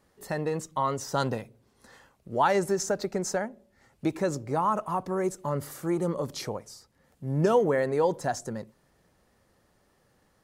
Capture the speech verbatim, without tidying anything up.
attendance on Sunday. Why is this such a concern? Because God operates on freedom of choice. Nowhere in the Old Testament